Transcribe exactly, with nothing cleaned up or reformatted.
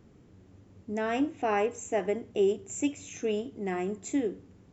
nine five seven eight six three nine two